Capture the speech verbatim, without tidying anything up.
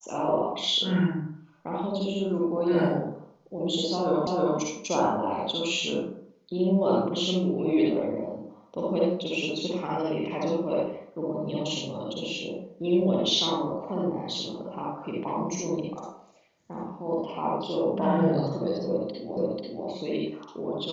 杂的老师，嗯，然后就是如果有、嗯、我们学校有有转来就是英文不是母语的人，都会就是去他那里，他就会如果你有什么就是英文上的困难什么的，他可以帮助你嘛。然后他就帮我特别特别多的多，所以我就